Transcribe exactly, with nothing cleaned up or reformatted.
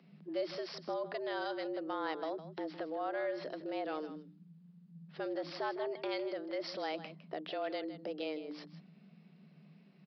This is spoken of in the Bible as the waters of Merom. From the southern end of this lake, the Jordan begins.